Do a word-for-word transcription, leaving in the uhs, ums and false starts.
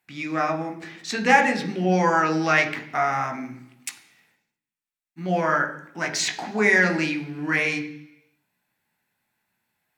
B U album. So that is more like um, more like squarely Ray